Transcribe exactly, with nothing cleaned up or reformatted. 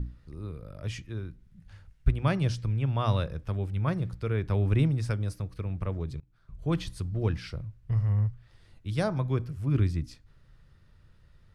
понимание, что мне мало того внимания, которое, того времени совместного, которое мы проводим. Хочется больше. Uh-huh. И я могу это выразить